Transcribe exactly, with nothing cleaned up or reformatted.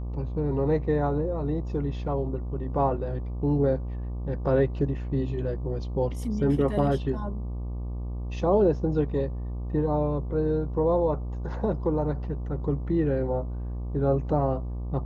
Non è che all'inizio lisciavo un bel po' di palle, perché comunque è parecchio difficile come sport, sembra facile. Lisciavo nel senso che tira- pre- provavo a- con la racchetta a colpire, ma in realtà